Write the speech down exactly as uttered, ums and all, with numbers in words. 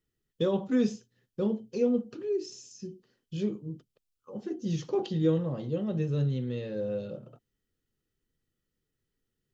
Et en plus, et en, et en plus, je, en fait, je crois qu'il y en a. Il y en a des animés. euh,